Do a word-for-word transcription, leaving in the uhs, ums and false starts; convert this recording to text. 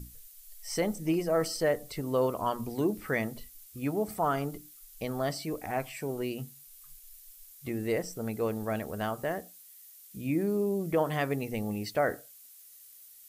Since these are set to load on Blueprint, you will find, unless you actually do this, let me go ahead and run it without that, you don't have anything when you start.